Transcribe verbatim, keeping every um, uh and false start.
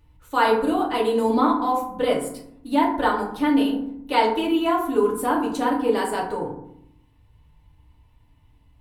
Fibroadenoma of breast यात प्रामुख्याने calcarea फ्लोरचा विचार केला जातो.